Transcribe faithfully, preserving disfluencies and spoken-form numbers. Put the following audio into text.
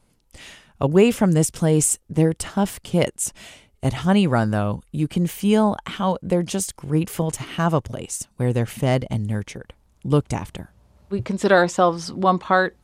Away from this place, they're tough kids. At Honey Run, though, you can feel how they're just grateful to have a place where they're fed and nurtured, looked after. We consider ourselves one part